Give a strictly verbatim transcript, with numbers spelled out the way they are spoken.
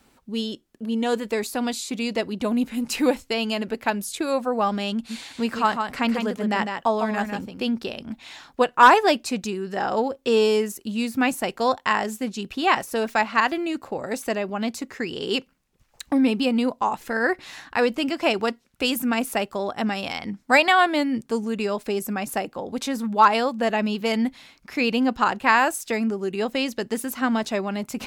We we know that there's so much to do that we don't even do a thing and it becomes too overwhelming. We, we can't kind, kind of live, live in, that in that all or nothing, nothing thinking. What I like to do, though, is use my cycle as the G P S. So if I had a new course that I wanted to create, or maybe a new offer, I would think, okay, what phase of my cycle am I in? Right now I'm in the luteal phase of my cycle, which is wild that I'm even creating a podcast during the luteal phase, but this is how much I wanted to